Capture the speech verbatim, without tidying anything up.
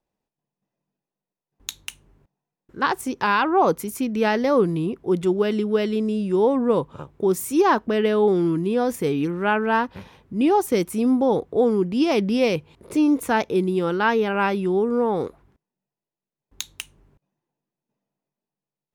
Láti àárọ̀ títí di alẹ́ òní, òjò wẹ́líwẹ́lí ni yóò rọ̀, kò sí àpẹẹrẹ oòrùn ní ọ̀sẹ̀ yìí rárá. Ní ọ̀sẹ̀ tí ń bọ̀, oòrùn díẹ̀díẹ̀ tí ń ta ènìyàn lára yóò ràn.